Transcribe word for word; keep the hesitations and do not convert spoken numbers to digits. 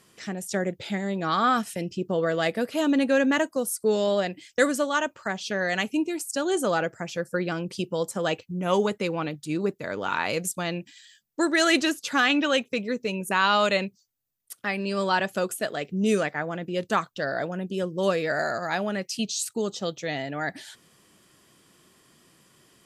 kind of started pairing off and people were like, okay, I'm going to go to medical school. And there was a lot of pressure. And I think there still is a lot of pressure for young people to like know what they want to do with their lives when we're really just trying to like figure things out. And I knew a lot of folks that like knew, like, I want to be a doctor, I want to be a lawyer, or I want to teach school children, or